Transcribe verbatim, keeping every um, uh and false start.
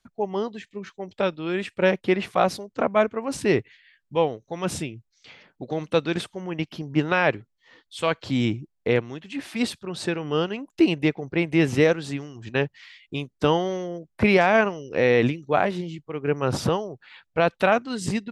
comandos para os computadores para que eles façam o trabalho para você. Bom, como assim? O computador se comunica em binário, só que é muito difícil para um ser humano entender, compreender zeros e uns, né? Então, criaram é, linguagens de programação para traduzir do